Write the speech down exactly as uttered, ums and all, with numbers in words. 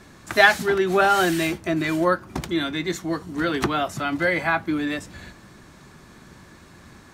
stack really well, and they and they work, you know, they just work really well. So I'm very happy with this.